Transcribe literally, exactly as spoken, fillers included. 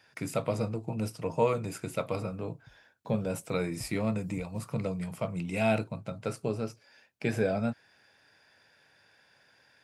¿Qué está pasando con nuestros jóvenes? ¿Qué está pasando con las tradiciones, digamos, con la unión familiar, con tantas cosas que se dan